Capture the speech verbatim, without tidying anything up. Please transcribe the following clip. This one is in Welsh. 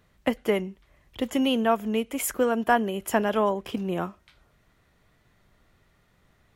Ydyn, rydyn ni'n ofni disgwyl amdani tan ar ôl cinio.